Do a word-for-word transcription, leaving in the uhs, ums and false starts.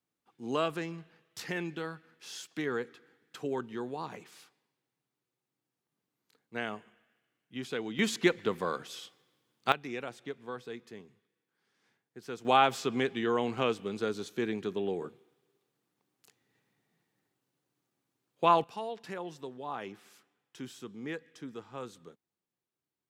loving, tender spirit toward your wife. Now, you say, well, you skipped a verse. I did. I skipped verse eighteen. It says, wives, submit to your own husbands as is fitting to the Lord. While Paul tells the wife to submit to the husband,